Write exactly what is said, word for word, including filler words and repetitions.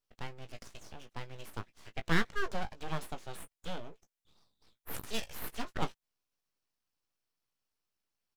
j'ai pas aimé l'expression, j'ai pas aimé l'histoire. Et par rapport de, de Last of Us deux, ce qui est encore